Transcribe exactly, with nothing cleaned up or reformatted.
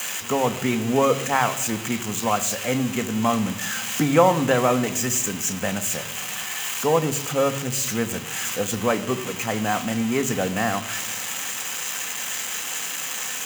God being worked out through people's lives at any given moment, beyond their own existence and benefit. God is purpose-driven. There was a great book that came out many years ago now